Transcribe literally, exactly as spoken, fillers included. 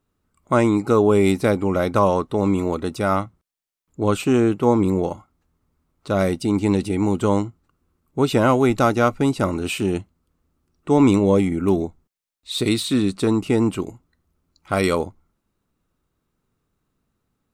欢迎各位再度来到多明我的家，我是多明我。在今天的节目中，我想要为大家分享的是多明我语录，谁是真天主，还有